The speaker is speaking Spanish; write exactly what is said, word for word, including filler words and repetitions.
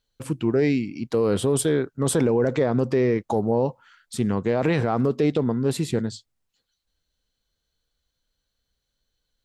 futuro y, y todo eso se, no se logra quedándote cómodo, sino que arriesgándote y tomando decisiones.